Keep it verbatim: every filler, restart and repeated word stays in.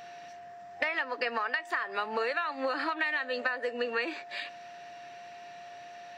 Đây là một cái món đặc sản mà mới vào mùa, hôm nay là mình vào rừng mình mới